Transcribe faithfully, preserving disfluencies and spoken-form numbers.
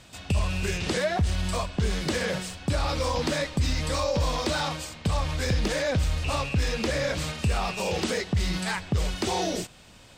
Up in here, up in here, y'all gon' make me go all out. Up in here, up in here, y'all gon' make me act a fool.